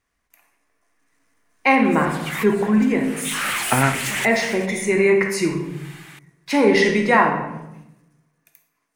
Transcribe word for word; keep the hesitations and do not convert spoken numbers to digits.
Emma, tiu culiez. Ah. El spetgi sia reacziun. Tgei ei schabegiau?